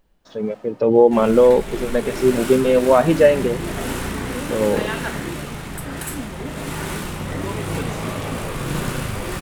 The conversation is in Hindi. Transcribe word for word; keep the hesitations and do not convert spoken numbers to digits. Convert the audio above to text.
स्ट्रिंग में फिर तो वो मान लो किसी न किसी मूवी में वो आ ही जाएंगे। तो